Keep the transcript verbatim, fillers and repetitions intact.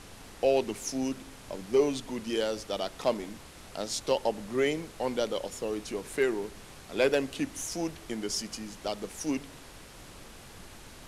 all the food of those good years that are coming, and store up grain under the authority of Pharaoh, and let them keep food in the cities, that the food